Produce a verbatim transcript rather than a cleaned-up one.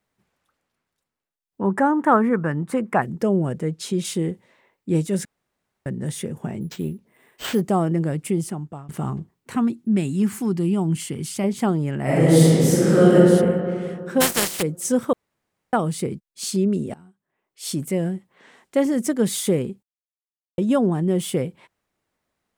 我刚到日本，最感动我的其实也就是日本的水环境，是到那个郡上八方，他们每一户的用水，山上引来的水是喝的水，喝的水之后倒水洗米啊，洗这个，但是这个水用完的水